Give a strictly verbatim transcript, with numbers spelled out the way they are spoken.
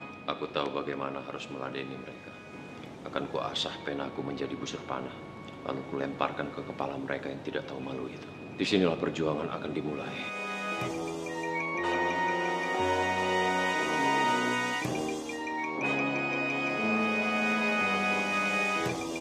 Aku tahu bagaimana harus meladeni mereka. Akan kuasah penaku menjadi busur panah, lalu kulemparkan ke kepala mereka yang tidak tahu malu itu. Disinilah perjuangan akan dimulai.